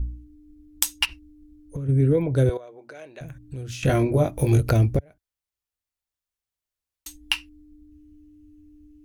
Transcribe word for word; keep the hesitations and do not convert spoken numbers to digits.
Orubiri rw'omugabe wa Buganda nirushangwa omuri Kampala.